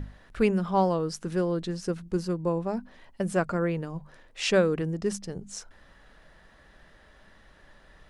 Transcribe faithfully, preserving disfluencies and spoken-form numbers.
Between the hollows the villages of Bezubova and Zakharino showed in the distance.